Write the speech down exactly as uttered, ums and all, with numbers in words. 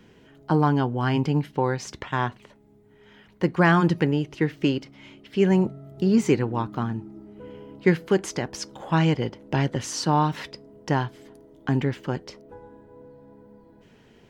along a winding forest path, the ground beneath your feet feeling easy to walk on, your footsteps quieted by the soft death underfoot.